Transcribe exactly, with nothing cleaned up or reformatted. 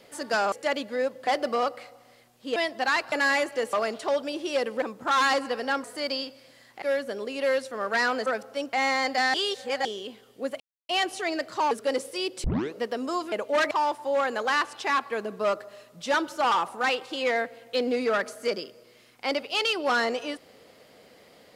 ago, study group read the book. He that I recognized as and told me he had comprised of a number of city actors and leaders from around the of think and uh, he was answering the call. Was going to see to that the movement had organized call for in the last chapter of the book jumps off right here in New York City. And if anyone is